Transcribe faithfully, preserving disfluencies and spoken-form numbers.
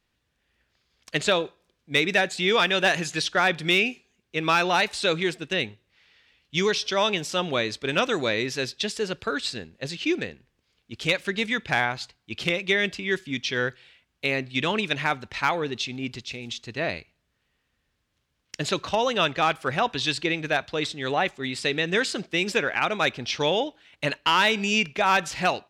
And so maybe that's you. I know that has described me in my life. So here's the thing. You are strong in some ways, but in other ways, as just as a person, as a human, you can't forgive your past, you can't guarantee your future, and you don't even have the power that you need to change today. And so calling on God for help is just getting to that place in your life where you say, man, there's some things that are out of my control, and I need God's help.